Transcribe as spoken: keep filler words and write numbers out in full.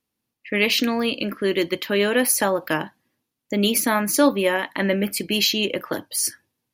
Traditionally included the Toyota Celica, the Nissan Silvia and the Mitsubishi Eclipse.